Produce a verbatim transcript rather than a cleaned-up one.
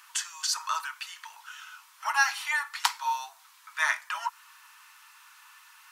to some other people. When I hear people that don't